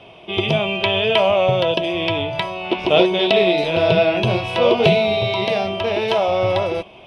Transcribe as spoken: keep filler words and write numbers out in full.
अंधियारी सगली रैन सोई